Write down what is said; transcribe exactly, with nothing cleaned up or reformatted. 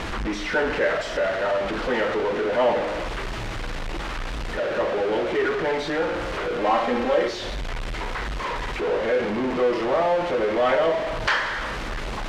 these trim caps back on to clean up the look of the helmet. Got a couple of locator pins here that lock in place. Go ahead and move those around until they line up.